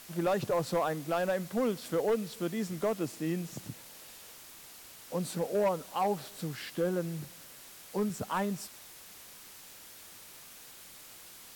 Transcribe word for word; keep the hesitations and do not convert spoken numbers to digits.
vielleicht auch so ein kleiner Impuls für uns, für diesen Gottesdienst, unsere Ohren aufzustellen, uns eins